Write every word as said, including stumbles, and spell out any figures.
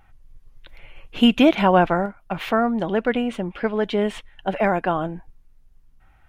He did, however, affirm the liberties and privileges of Aragon.